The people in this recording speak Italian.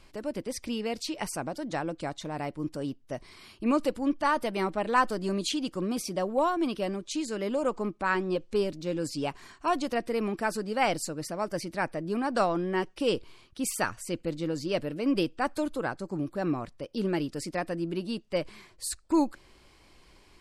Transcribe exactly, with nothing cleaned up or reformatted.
Potete scriverci a sabatogiallo chiocciola rai punto it. In molte puntate abbiamo parlato di omicidi commessi da uomini che hanno ucciso le loro compagne per gelosia. Oggi tratteremo un caso diverso. Questa volta si tratta di una donna che, chissà se per gelosia, per vendetta, ha torturato comunque a morte il marito. Si tratta di Brigitte Skog.